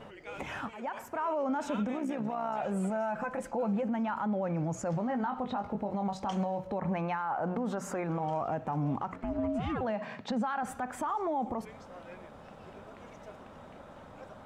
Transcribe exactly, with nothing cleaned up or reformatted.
А як справи у наших друзів з хакерського об'єднання Анонімус? Вони на початку повномасштабного вторгнення дуже сильно там активно діяли. Чи зараз так само? Просто